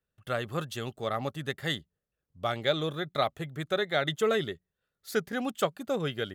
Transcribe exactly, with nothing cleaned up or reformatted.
Driver ଯେଉଁ କରାମତି ଦେଖାଇ ବାଙ୍ଗାଲୋରରେ ଟ୍ରାଫିକ୍ ଭିତରେ ଗାଡ଼ି ଚଳାଇଲେ, ସେଥିରେ ମୁଁ ଚକିତ ହୋଇଗଲି।